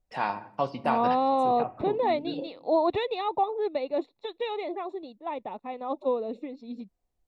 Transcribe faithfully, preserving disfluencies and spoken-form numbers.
卡超级大的哦，真的，你你我我觉得你要光是每一个就就有点像是你赖打开，然后所有的讯息一起